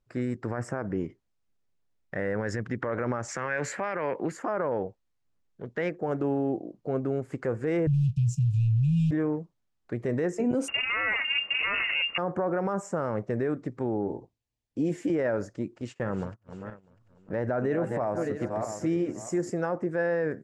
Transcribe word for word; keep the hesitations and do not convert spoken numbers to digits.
que tu vai saber. É, um exemplo de programação é os farol, os farol. Não tem quando, quando um fica verde, vermelho, tu E entendesse? no... É uma programação, entendeu? Tipo, if else, que, que chama. Verdadeiro ou falso. Tipo, se, se o sinal tiver